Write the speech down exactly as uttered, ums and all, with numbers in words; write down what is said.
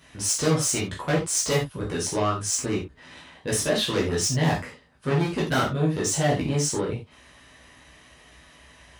and still seemed quite stiff with his long sleep, especially his neck, for he could not move his head easily.